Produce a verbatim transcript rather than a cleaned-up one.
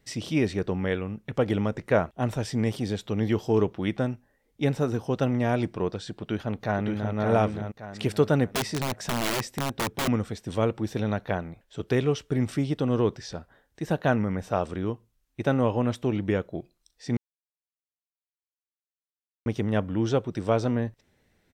ανησυχίες για το μέλλον, επαγγελματικά, αν θα συνέχιζε στον ίδιο χώρο που ήταν ή αν θα δεχόταν μια άλλη πρόταση που του είχαν κάνει του είχαν να αναλάβει. Κάνει, κάνει, Σκεφτόταν ναι. επίσης να ξαναέστεινε το επόμενο φεστιβάλ που ήθελε να κάνει. Στο τέλος, πριν φύγει, τον ρώτησα: τι θα κάνουμε μεθαύριο? Ήταν ο αγώνας του Ολυμπιακού. Συνήθως και μια μπλούζα που τη βάζαμε